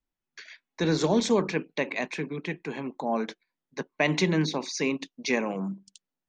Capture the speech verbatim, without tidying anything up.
There is also a triptych attributed to him called "The Penitence of Saint Jerome".